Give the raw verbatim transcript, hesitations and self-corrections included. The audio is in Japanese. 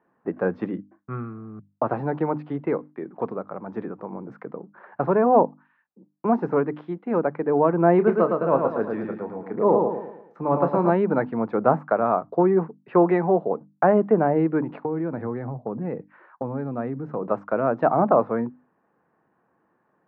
言ったらジリ、うん、私の気持ち聞いてよっていうことだから、まあ、ジリだと思うんですけど、それをもしそれで聞いてよだけで終わるナイーブさだったら私はジリだと思うけど、その私のナイーブな気持ちを出すから、こういう表現方法、あえてナイーブに聞こえるような表現方法で己のナイーブさを出すから、じゃああなたはそれに